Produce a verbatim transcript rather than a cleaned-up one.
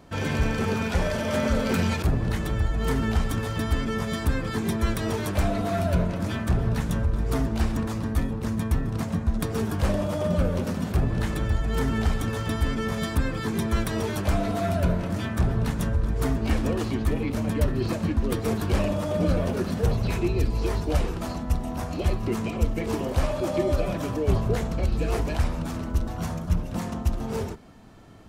Reception for a touchdown was Auburnd's first T D in six quarters. Life could not have picked more opportunities to throw his fourth touchdown back.